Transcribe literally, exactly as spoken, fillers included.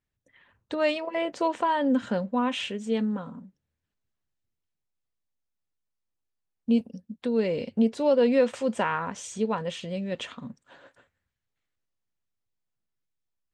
对，因为做饭很花时间嘛。你对你做的越复杂，洗碗的时间越长。